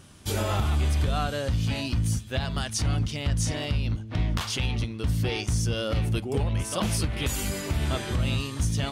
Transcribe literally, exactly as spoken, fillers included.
It's got a heat that my tongue can't tame, changing the face of the gourmet salsa game. My brain's telling